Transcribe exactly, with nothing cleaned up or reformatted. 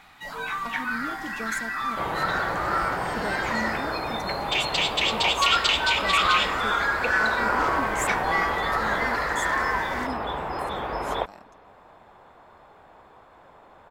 اهمیت جسدها را که در کنار